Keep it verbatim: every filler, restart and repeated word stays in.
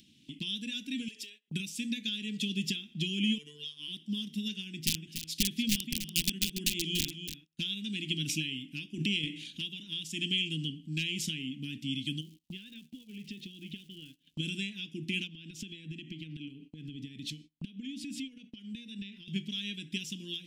പാതിരാത്രി വിളിച്ച് ഡ്രസ്സിന്റെ കാര്യം ചോദിച്ച ജോലിയോടുള്ള ആത്മാർത്ഥത കാണിച്ച സ്റ്റെഫി മാത്രം അവരുടെ കൂടെ ഇല്ല. കാരണം എനിക്ക് മനസ്സിലായി, ആ കുട്ടിയെ അവർ ആ സിനിമയിൽ നിന്നും നൈസായി മാറ്റിയിരിക്കുന്നു. ഞാൻ അപ്പോ വിളിച്ച് ചോദിക്കാത്തത് വെറുതെ ആ കുട്ടിയുടെ മനസ്സ് വേദനിപ്പിക്കണ്ടല്ലോ എന്ന് വിചാരിച്ചു. ഡബ്ല്യു സി സിയോട് പണ്ടേ തന്നെ അഭിപ്രായ വ്യത്യാസമുള്ള